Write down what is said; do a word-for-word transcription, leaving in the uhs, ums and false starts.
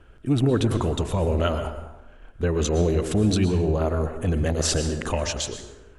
It was more difficult to follow now. There was only a flimsy little ladder, and the men ascended cautiously.